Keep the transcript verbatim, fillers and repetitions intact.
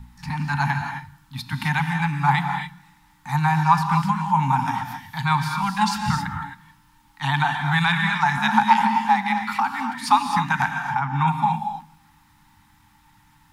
saying that I used to get up in the night and I lost control over my life. And I was so desperate. And I, when I realized that I, I get caught into something that I have no hope.